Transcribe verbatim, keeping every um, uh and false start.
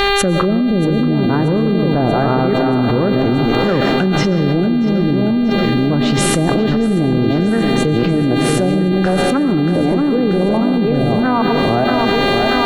So grumble with me, I worried about Oz and Dorothy, until one morning, while she sat with her man, there came a sudden sound of a great alarm bell.